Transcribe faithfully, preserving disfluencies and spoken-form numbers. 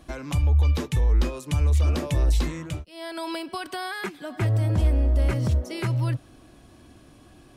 El mambo contra todos los malos a la vacila. Y ya no me importan los pretendientes. Sigo por